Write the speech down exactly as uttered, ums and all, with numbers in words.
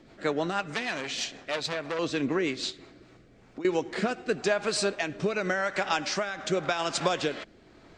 will not vanish as have those in Greece. We will cut the deficit and put America on track to a balanced budget.